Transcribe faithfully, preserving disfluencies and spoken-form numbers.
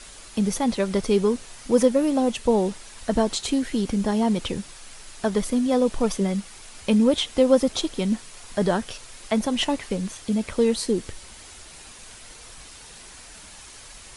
In the center of the table was a very large bowl, about two feet in diameter, of the same yellow porcelain, in which there was a chicken, a duck, and some shark fins in a clear soup.